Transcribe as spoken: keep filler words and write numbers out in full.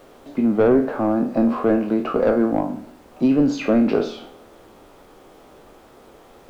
He's been very kind and friendly to everyone, even strangers.